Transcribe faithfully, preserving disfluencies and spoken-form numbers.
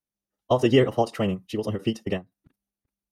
After a year of hard training, she was on her feet again.